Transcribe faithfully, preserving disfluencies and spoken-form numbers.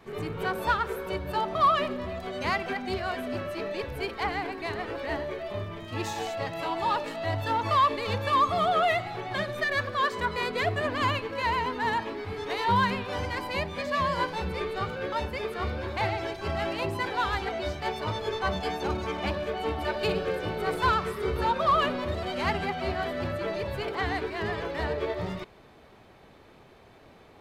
Cica szász, cica haj, kergeti az icipici egerre. Kis teca, macs teca, kapica haj, nem szeret más, csak egyedül engemet. Jaj, de szép kis állat a cica, a cica, egy ide még szebb lány a kis teca, a cica, egy cica, két cica, száz cica haj, kergeti az icipici egerre.